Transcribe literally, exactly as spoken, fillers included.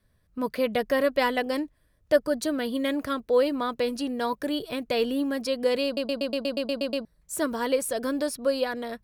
मूंखे ढकर पिया लॻनि त कुझु महीननि खां पोइ मां पंहिंजी नौकरी ऐं तैलीम जे ॻरे संभाले सघंदुसि बि या न।